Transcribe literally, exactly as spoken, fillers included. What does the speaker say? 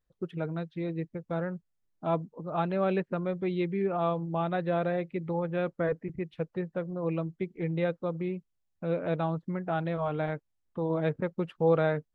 कुछ लगना चाहिए, जिसके कारण अब आने वाले समय पे ये भी आ, माना जा रहा है कि दो हज़ार पैंतीस या छत्तीस तक में ओलंपिक इंडिया का भी अनाउंसमेंट आने वाला है। तो ऐसे कुछ हो रहा है।